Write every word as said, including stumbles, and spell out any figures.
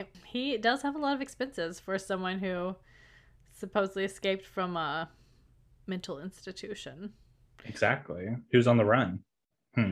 He does have a lot of expenses for someone who supposedly escaped from a mental institution. Exactly. He was on the run. Hmm.